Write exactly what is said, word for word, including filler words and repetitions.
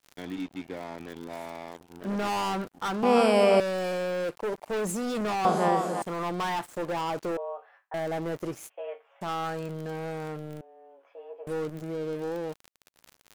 analitica nella... No, a me co- così no, nel senso non ho mai affogato eh, la mia tristezza in... Um, sì, devo, devo